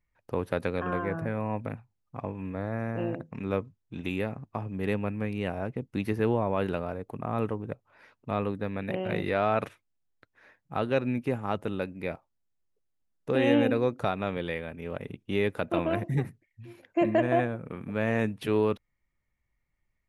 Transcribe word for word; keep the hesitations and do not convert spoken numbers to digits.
तो चाचा कर लगे थे हाँ। वहाँ पे। अब मैं हम्म। मतलब लिया। अब मेरे मन में ये आया कि पीछे से वो आवाज़ लगा रहे, कुणाल रुक जा, कुणाल रुक जा। मैंने कहा हम्म। यार, अगर इनके हाथ लग गया तो ये मेरे हम्म। को खाना मिलेगा नहीं भाई, ये खत्म है। मैं मैं जोर